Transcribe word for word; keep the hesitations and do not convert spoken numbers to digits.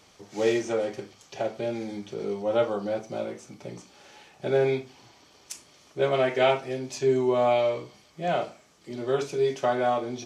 ways that I could tap into whatever, mathematics and things. And then, then when I got into, uh, yeah, university, tried out engineering.